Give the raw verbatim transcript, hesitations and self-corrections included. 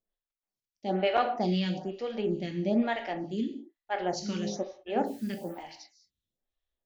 També va obtenir el títol d'intendent mercantil per l'Escola Superior de Comerç.